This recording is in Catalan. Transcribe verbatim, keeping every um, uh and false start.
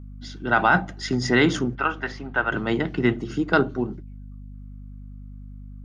gravat s'insereix un tros de cinta vermella que identifica el punt.